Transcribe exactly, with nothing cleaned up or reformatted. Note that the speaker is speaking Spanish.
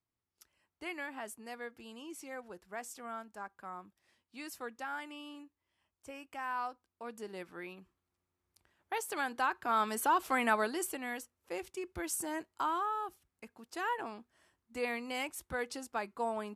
Dinner has never been easier with restaurant dot com. Used for dining, takeout, or delivery. restaurant dot com is offering our listeners fifty percent off. ¿Escucharon? Their next purchase by going